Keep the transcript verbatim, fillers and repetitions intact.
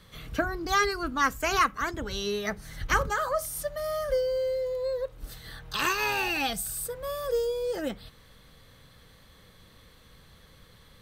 Turned down it with my sap underwear. Oh no, smell it. Ah, smell it.